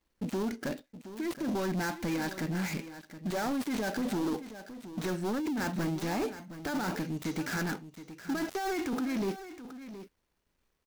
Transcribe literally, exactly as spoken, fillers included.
जोड़कर फिर से वर्ल्ड मैप तैयार करना है। जाओ इसे जाकर जोड़ो। जब वर्ल्ड मैप बन जाए तब आकर मुझे दिखाना। बच्चा वे टुकड़े ले